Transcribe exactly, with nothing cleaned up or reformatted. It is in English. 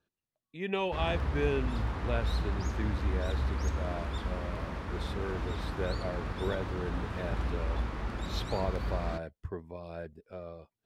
You know, I've been less than enthusiastic about, uh, the service that our brethren at, uh, Spotify provide, uh